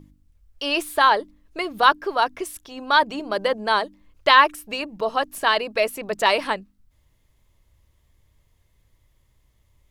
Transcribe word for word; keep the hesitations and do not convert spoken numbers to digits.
ਇਸ ਸਾਲ ਮੈਂ ਵੱਖ ਵੱਖ ਸਕੀਮਾਂ ਦੀ ਮਦਦ ਨਾਲ ਟੈਕਸ ਦੇ ਬਹੁਤ ਸਾਰੇ ਪੈਸੇ ਬਚਾਏ ਹਨ